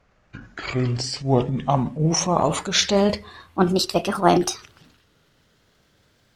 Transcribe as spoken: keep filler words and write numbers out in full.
Grills wurden am Ufer aufgestellt und nicht weggeräumt.